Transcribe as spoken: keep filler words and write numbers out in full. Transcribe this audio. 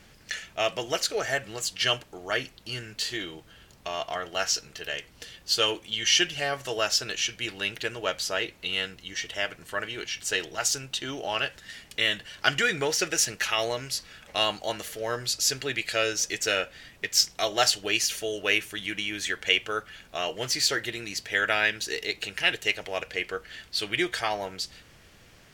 Uh, but let's go ahead and let's jump right into uh, our lesson today. So you should have the lesson. It should be linked in the website, and you should have it in front of you. It should say Lesson two on it. And I'm doing most of this in columns um, on the forms simply because it's a it's a less wasteful way for you to use your paper. Uh, once you start getting these paradigms, it, it can kind of take up a lot of paper. So we do columns.